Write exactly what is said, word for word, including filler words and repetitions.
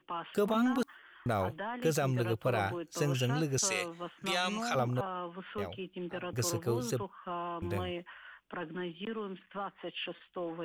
गोबां बोसोराव गोजाम लोगोफोरा जोंजों लोगोसे ब्याम खालामनो गोसोखौ जोबोद मोनदों।